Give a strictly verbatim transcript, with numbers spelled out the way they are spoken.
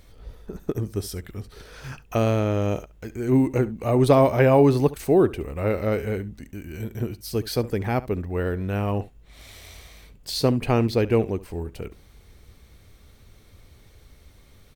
The sickness. Uh, it, I was I always looked forward to it. I, I it's like something happened where now sometimes I don't look forward to it.